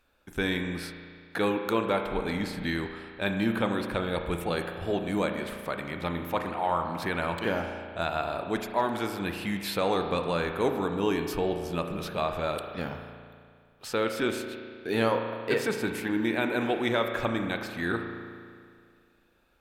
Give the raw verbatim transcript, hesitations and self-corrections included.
things, go going back to what they used to do, and newcomers coming up with like whole new ideas for fighting games. I mean, fucking ARMS, you know? Yeah. Uh, which ARMS isn't a huge seller, but like over a million sold is nothing to scoff at. Yeah. So it's just, you know, it's it, just interesting to me. And, and what we have coming next year,